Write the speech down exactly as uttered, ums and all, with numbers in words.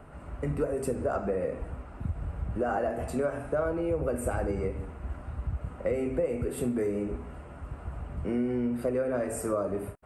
انت وحده كذابه. لا لا تحكي لي واحد ثاني ومغلسه علي. اي مبين كل شي مبين. امم خلي وين هاي السوالف.